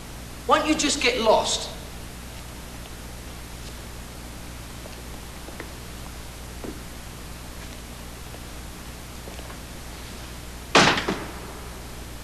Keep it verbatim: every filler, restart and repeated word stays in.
Why don't you just get lost?